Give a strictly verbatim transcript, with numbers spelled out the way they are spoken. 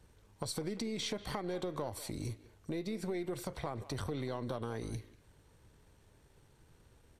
Os fyddi di eisiau paned o goffi, wnei di ddweud wrth y plant i chwilio amdana i.